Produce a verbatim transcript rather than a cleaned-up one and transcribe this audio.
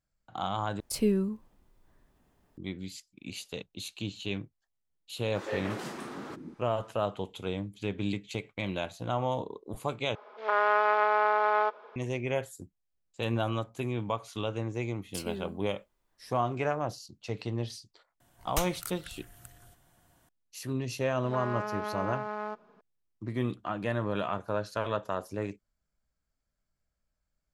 Aa, hadi two, bir, bir işte içki içeyim, şey yapayım, rahat rahat oturayım, birlik çekmeyeyim dersin ama ufak yer denize girersin. Senin de anlattığın gibi boxer'la denize girmişsiniz mesela. two, Bu ya, şu an giremezsin, çekinirsin. Ama işte ş- şimdi şey anımı anlatayım sana. Bir gün a- gene böyle arkadaşlarla tatile gittik.